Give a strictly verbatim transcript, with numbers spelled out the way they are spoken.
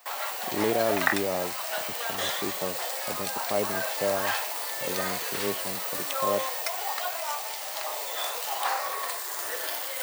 Later, reviewers and commentators identified Michelle as an inspiration for the correct